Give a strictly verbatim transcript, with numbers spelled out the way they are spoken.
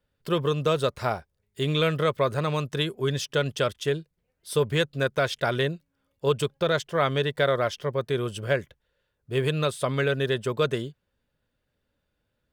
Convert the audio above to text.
ନେତୃବୃନ୍ଦ ଯଥା, ଇଂଲଣ୍ଡର ପ୍ରଧାନମନ୍ତ୍ରୀ ଉଇନଷ୍ଟନ୍ ଚର୍ଚ୍ଚିଲ୍, ସୋଭିଏତ୍ ନେତା ଷ୍ଟାଲିନ୍ ଓ ଯୁକ୍ତରାଷ୍ଟ୍ର ଆମେରିକାର ରାଷ୍ଟ୍ରପତି ରୁଜଭେଲ୍ଟ ବିଭିନ୍ନ ସମ୍ମିଳନୀରେ ଯୋଗଦେଇ